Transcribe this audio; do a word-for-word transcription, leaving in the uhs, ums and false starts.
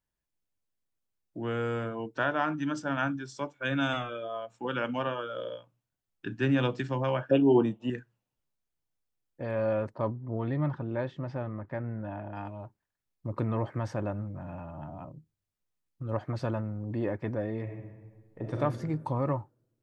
و- وبتعالى عندي مثلا، عندي السطح هنا فوق العمارة، الدنيا لطيفة وهوا حلو ونديها. آه طب وليه ما نخليهاش مثلا مكان، آه ممكن نروح مثلا، آه نروح مثلا بيئة كده ايه. انت تعرف تيجي القاهرة؟